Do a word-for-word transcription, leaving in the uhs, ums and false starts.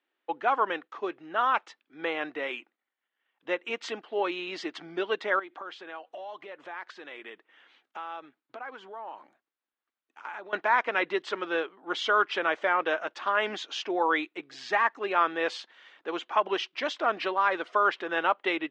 The government could not mandate that its employees, its military personnel, all get vaccinated. Um, but I was wrong. I went back and I did some of the research, and I found a, a Times story exactly on this that was published just on July the first and then updated